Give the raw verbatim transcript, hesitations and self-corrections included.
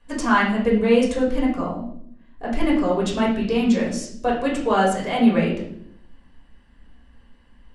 The time had been raised to a pinnacle, a pinnacle which might be dangerous, but which was, at any rate,